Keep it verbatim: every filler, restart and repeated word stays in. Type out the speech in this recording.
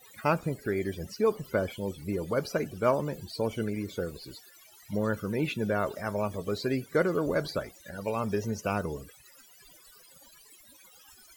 content creators, and SEAL professionals via website development and social media services. For more information about Avalon Publicity, go to their website, avalon business dot org.